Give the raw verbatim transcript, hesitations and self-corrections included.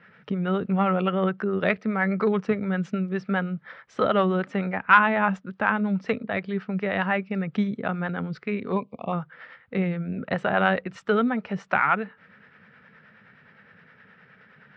give med. Nu har du allerede givet rigtig mange gode ting, men sådan, hvis man sidder derude og tænker, ah, jeg, der er nogle ting, der ikke lige fungerer, jeg har ikke energi, og man er måske ung, og øhm, altså er der et sted, man kan starte?